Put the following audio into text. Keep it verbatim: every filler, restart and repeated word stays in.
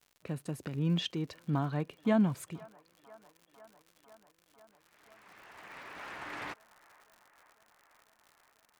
Orchesters Berlin steht Marek Janowski.